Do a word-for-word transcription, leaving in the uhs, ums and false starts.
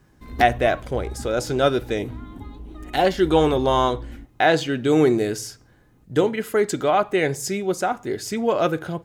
at that point. So that's another thing. As you're going along, as you're doing this, don't be afraid to go out there and see what's out there. See what other companies